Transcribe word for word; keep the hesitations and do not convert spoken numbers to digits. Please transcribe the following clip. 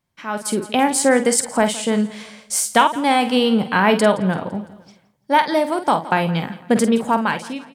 How to answer this question stop nagging I don't know และเลเวลต่อไปเนี่ยมันจะมีความหมายที่